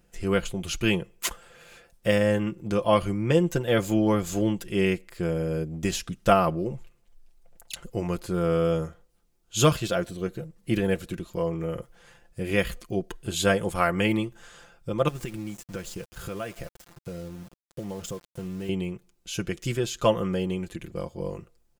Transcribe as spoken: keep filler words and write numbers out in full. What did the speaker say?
heel erg stond te springen. En de argumenten ervoor vond ik uh, discutabel. Om het uh, zachtjes uit te drukken. Iedereen heeft natuurlijk gewoon uh, recht op zijn of haar mening. Uh, maar dat betekent niet dat je gelijk hebt. Uh, ondanks dat een mening subjectief is, kan een mening natuurlijk wel gewoon